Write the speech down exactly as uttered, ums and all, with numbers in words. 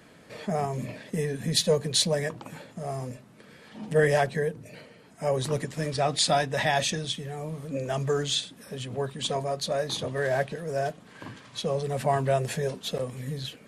Um, he, he still can sling it. Um, very accurate. I always look at things outside the hashes, you know, numbers as you work yourself outside. Still very accurate with that. Still has enough arm down the field. So he's